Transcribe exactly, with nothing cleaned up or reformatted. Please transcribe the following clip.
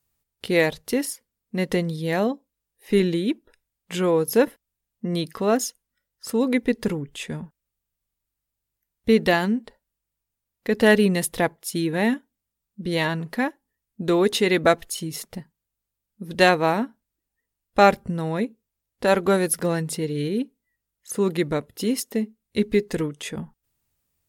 Кертис, Нетаньел, Филипп, Джозеф, Никлас, слуги Петруччо. Педант, Катарина Строптивая, Бьянка, дочери Баптиста. Вдова, Портной, торговец галантереей, слуги Баптисты и Петруччо.